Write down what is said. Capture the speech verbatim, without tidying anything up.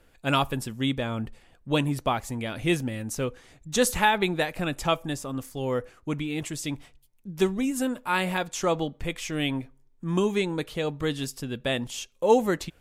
an offensive rebound when he's boxing out his man. So just having that kind of toughness on the floor would be interesting. The reason I have trouble picturing moving Mikal Bridges to the bench over T